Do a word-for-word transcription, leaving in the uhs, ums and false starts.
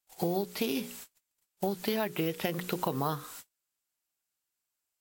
og ti, og de hadde tenkt å komme.